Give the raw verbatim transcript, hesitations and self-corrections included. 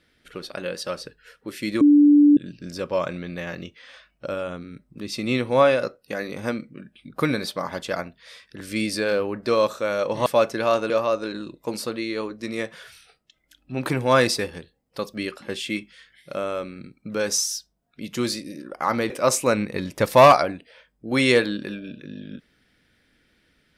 فلوس على أساسه ويفيدون الزبائن منه يعني. لسنين هواية يعني هم كنا نسمع حكي عن الفيزا والدوخة وهافات هذا لهذا القنصلية والدنيا، ممكن هواية سهل تطبيق هالشي، بس يجوز عملية أصلا التفاعل ويا